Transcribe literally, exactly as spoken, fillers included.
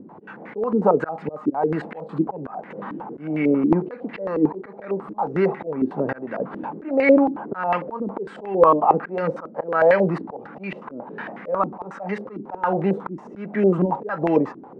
todas as artes marciais e esportes de combate. E, e o, que é que, é, o que eu quero fazer com isso, na realidade? Primeiro, ah, quando a pessoa, a criança, ela é um desportista, ela passa a respeitar alguns princípios norteadores